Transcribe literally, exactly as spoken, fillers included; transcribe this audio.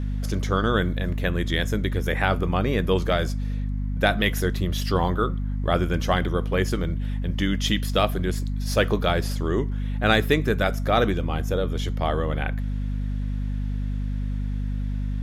Justin Turner and, and Kenley Jansen because they have the money, and those guys, that makes their team stronger rather than trying to replace them and, and do cheap stuff and just cycle guys through. And I think that that's got to be the mindset of the Shapiro and Atkins.